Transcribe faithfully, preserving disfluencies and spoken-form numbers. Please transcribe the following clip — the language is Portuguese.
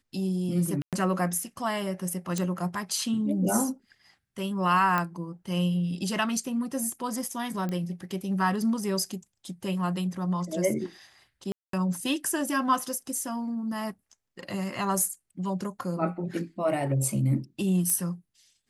E você Uhum. pode alugar bicicleta, você pode alugar patins, Legal. tem lago, tem. E geralmente tem muitas exposições lá dentro, porque tem vários museus que, que tem lá dentro amostras Sério? que são fixas e amostras que são, né, é, elas vão Uma trocando. por temporada, assim, né? Isso.